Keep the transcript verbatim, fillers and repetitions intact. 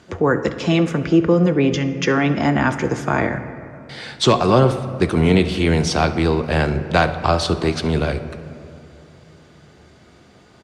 support that came from people in the region during and after the fire. So a lot of the community here in Sackville, and that also takes me like